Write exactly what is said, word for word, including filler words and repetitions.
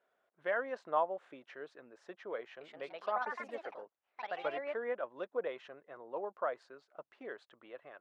Various novel features in the situation make, make prophecy difficult, difficult, but a period of liquidation and lower prices appears to be at hand.